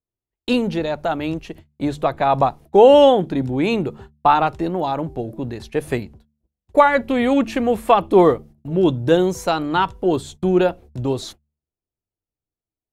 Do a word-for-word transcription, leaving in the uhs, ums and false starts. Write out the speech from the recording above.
Indiretamente, isto acaba contribuindo para atenuar um pouco deste efeito. Quarto e último fator, mudança na postura dos